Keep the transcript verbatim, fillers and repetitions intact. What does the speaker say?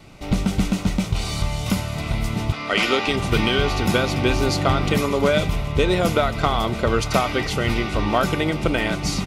Are you looking for the newest and best business content on the web? Daily Hub dot com covers topics ranging from marketing and finance,